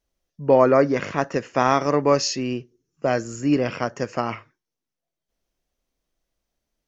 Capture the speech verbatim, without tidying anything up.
بالای خط فقر باشی و زیر خط فهم.